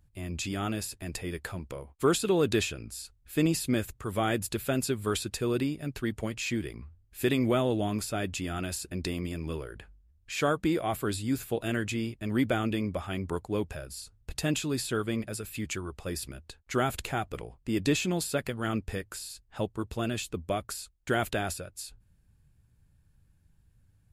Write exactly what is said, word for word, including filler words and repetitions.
and Giannis Antetokounmpo. Versatile additions. Finney-Smith provides defensive versatility and three-point shooting, fitting well alongside Giannis and Damian Lillard. Sharpie offers youthful energy and rebounding behind Brook Lopez, potentially serving as a future replacement. Draft capital. The additional second-round picks help replenish the Bucks' draft assets,